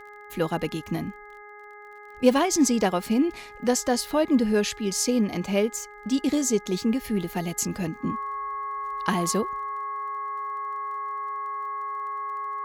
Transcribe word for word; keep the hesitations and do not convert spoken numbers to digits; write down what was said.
Flora begegnen. Wir weisen Sie darauf hin, dass das folgende Hörspiel Szenen enthält, die Ihre sittlichen Gefühle verletzen könnten. Also